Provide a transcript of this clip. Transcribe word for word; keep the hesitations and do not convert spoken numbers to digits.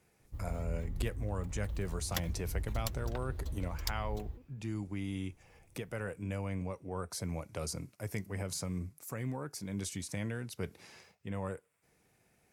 uh, get more objective or scientific about their work? You know, how do we get better at knowing what works and what doesn't? I think we have some frameworks and industry standards, but, you know,